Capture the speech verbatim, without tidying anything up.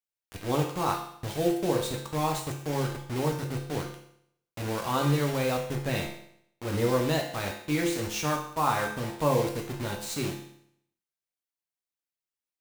At one o'clock, the whole force had crossed the ford north of the fort, and were on their way up the bank, when they were met by a fierce and sharp fire from foes they could not see.